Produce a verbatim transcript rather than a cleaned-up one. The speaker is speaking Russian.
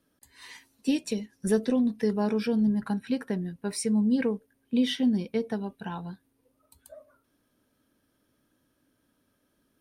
Дети, затронутые вооруженными конфликтами по всему миру, лишены этого права.